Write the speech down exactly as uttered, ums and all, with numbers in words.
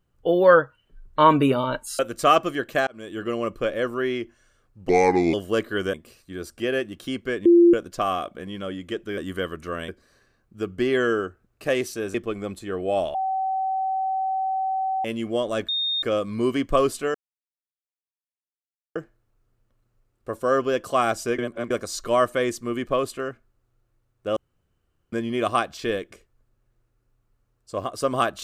or ambiance. At the top of your cabinet, you're going to want to put every bottle of liquor that you just get it, you keep it, and you put it at the top, and you know you get the that you've ever drank. The beer cases, stapling them to your wall, and you want like a movie poster, preferably a classic, like a Scarface movie poster. Then you need a hot chick, so some hot